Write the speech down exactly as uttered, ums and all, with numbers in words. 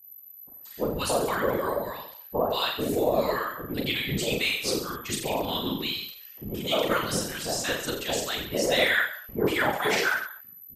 wasn't part of your world, but for, like, you know, your teammates or just people on the league, can you give our listeners a sense of just, like, is there peer pressure